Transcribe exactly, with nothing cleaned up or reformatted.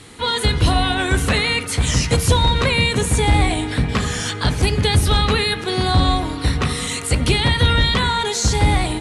Wasn't perfect, you told me the same. I think that's why we belong together and unashamed.